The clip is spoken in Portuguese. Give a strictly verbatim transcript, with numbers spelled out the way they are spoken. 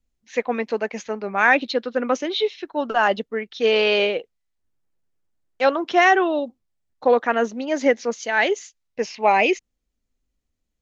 você comentou da questão do marketing, eu tô tendo bastante dificuldade, porque eu não quero colocar nas minhas redes sociais pessoais